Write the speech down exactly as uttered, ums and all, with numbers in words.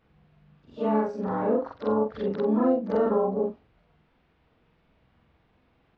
Я знаю, кто придумает дорогу.